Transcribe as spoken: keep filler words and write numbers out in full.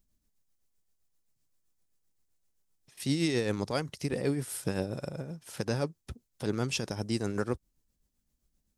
في مطاعم كتير قوي في في دهب، في الممشى تحديدا. جربت